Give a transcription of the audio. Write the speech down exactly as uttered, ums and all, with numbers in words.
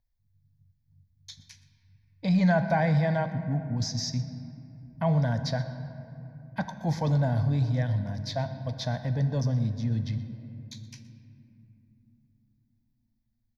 Ehi na-ata ahịhịa n'akụkụ ukwu osisi. Anwụ na-acha. Akụkụ ụfọdụ n'ahụ ehi ahụ na-acha ọcha ebe ndị ọzọ na-eji oji.